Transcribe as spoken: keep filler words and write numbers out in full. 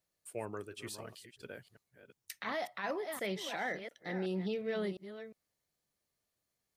performer that you saw today? I, I would say Sharp. I mean, he really